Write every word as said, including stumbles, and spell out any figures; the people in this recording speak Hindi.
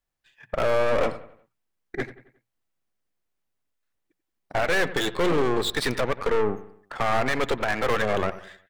अ, अरे बिल्कुल, उसकी चिंता मत करो। खाने में तो बैंगर होने वाला है।